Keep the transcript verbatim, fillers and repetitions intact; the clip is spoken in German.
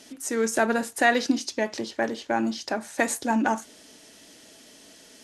Mauritius, aber das zähle ich nicht wirklich, weil ich war nicht auf Festland. Auf